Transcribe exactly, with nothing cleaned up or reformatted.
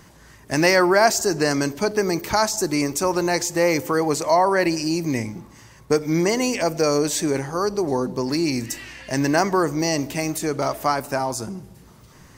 And they arrested them and put them in custody until the next day, for it was already evening. But many of those who had heard the word believed, and the number of men came to about five thousand.